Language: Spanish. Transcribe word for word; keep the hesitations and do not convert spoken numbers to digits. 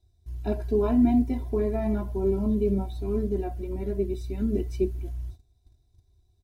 Actualmente juega en Apollon Limassol de la Primera División de Chipre.